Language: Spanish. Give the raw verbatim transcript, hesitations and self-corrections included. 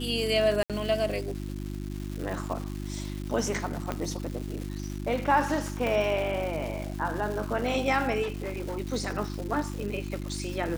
y de verdad no le agarré gusto. Mejor. Pues hija, mejor de eso que te pidas. El caso es que hablando con ella me dice, le digo, pues ya no fumas, y me dice, pues sí, ya lo